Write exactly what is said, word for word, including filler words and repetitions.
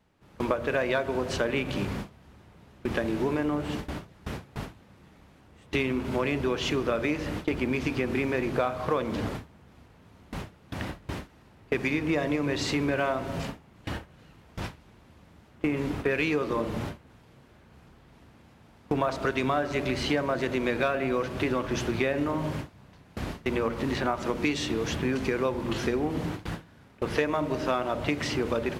τον πατέρα Ιάκωβο Τσαλίκη, που ήταν ηγούμενος, στην Μονή του Οσίου Δαβίδ και κοιμήθηκε πριν μερικά χρόνια. Επειδή διανύουμε σήμερα την περίοδο που μας προετοιμάζει η Εκκλησία μας για τη μεγάλη εορτή των Χριστουγέννων, την εορτή της Ανανθρωπίσεως του Υιού και Λόγου του Θεού, το θέμα που θα αναπτύξει ο πατήρ